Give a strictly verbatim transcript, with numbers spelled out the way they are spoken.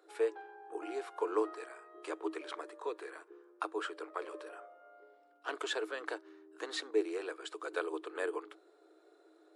φε πολύ ευκολότερα και αποτελεσματικότερα από όσο ήταν παλιότερα. Αν και ο Σερβένκα δεν συμπεριέλαβε στον κατάλογο των έργων του